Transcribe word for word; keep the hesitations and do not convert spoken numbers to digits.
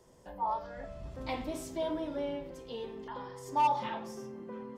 father, and this family lived in a small house.